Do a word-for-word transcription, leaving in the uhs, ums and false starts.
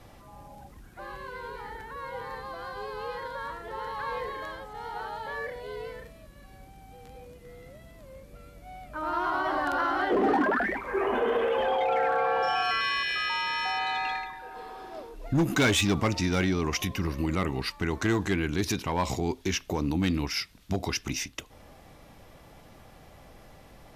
Nunca he sido partidario de los títulos muy largos, pero creo que en el de este trabajo es cuando menos poco explícito.